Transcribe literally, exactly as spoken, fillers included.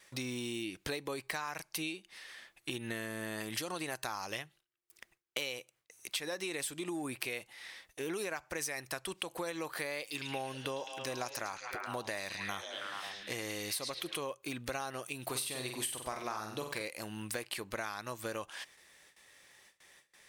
di Playboy Carti in eh, il giorno di Natale, e c'è da dire su di lui che eh, lui rappresenta tutto quello che è il mondo della trap moderna, eh, soprattutto il brano in questione di cui sto parlando, che è un vecchio brano, ovvero